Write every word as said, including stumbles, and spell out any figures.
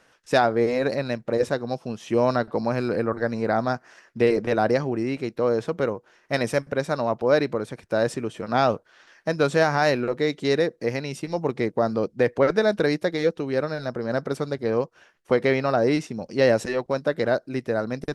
O sea, ver en la empresa cómo funciona, cómo es el, el organigrama de- del área jurídica y todo eso, pero en esa empresa no va a poder y por eso es que está desilusionado. Entonces, ajá, él lo que quiere es genísimo porque cuando, después de la entrevista que ellos tuvieron en la primera empresa donde quedó, fue que vino la Dísimo y allá se dio cuenta que era literalmente